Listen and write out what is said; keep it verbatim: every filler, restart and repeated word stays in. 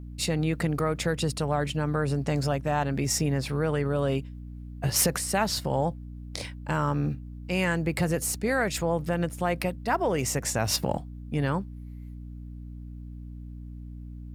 and you can grow churches to large numbers and things like that and be seen as really, really uh, successful. Um, and because it's spiritual, then it's like a doubly successful, you know?